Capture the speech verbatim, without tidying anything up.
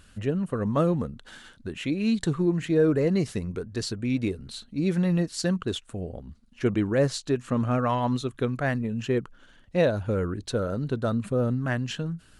for a moment that she, to whom she owed anything but disobedience, even in its simplest form, should be wrested from her arms of companionship ere her return to Dunfern Mansion.